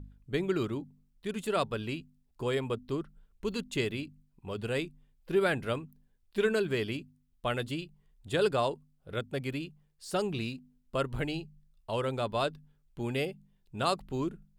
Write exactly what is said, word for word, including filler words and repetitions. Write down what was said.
Bengaluru, Tiruchirappalli, Coimbatore, Puducherry, Madurai, Trivandrum, Tirunelveli, Panaji, Jalgaon, Ratnagiri, Sangli, Parbhani, Aurangabad, Pune, Nagpur,